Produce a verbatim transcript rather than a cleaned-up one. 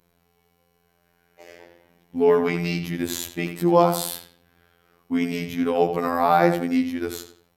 Lord, we need you to speak to us. We need you to open our eyes. We need you to